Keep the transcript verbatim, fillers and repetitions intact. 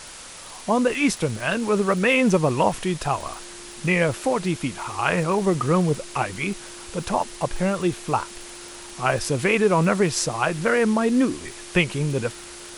On the eastern end were the remains of a lofty tower, near forty feet high, overgrown with ivy, the top apparently flat. I surveyed it on every side very minutely, thinking that if